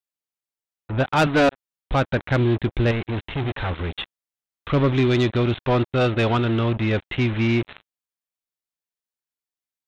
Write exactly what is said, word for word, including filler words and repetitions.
The other part that comes into play is T V coverage. Probably when you go to sponsors, they want to know, do you have T V?